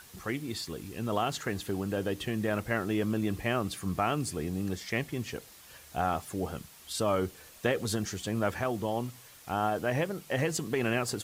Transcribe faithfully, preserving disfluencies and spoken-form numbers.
previously. In the last transfer window, they turned down apparently a million pounds from Barnsley in the English Championship uh, for him. So that was interesting. They've held on. Uh, they haven't. It hasn't been announced. It's